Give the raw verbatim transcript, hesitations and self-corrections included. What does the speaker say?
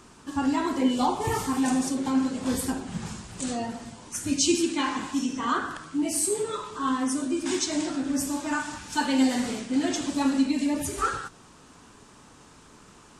Parliamo dell'opera, parliamo soltanto di questa eh, specifica attività. Nessuno ha esordito dicendo che quest'opera fa bene all'ambiente. Noi ci occupiamo di biodiversità.